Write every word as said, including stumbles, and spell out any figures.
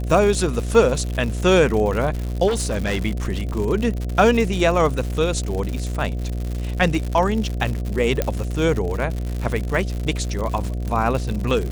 Those of the first and third order also may be pretty good, only the yellow of the first order is faint, and the orange and red of the third order have a great mixture of violet and blue.